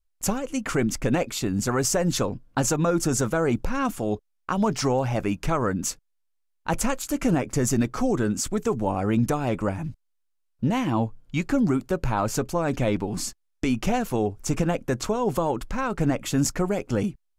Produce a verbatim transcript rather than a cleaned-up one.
Tightly crimped connections are essential as the motors are very powerful and will draw heavy current. Attach the connectors in accordance with the wiring diagram. Now you can route the power supply cables. Be careful to connect the twelve volt power connections correctly,